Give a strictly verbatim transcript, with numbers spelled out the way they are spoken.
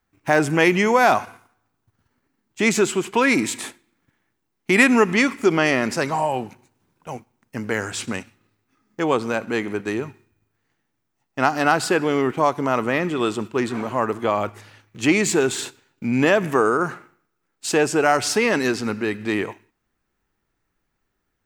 has made you well. Jesus was pleased. He didn't rebuke the man saying, oh, don't embarrass me. It wasn't that big of a deal. And I, and I said when we were talking about evangelism, pleasing the heart of God, Jesus never says that our sin isn't a big deal.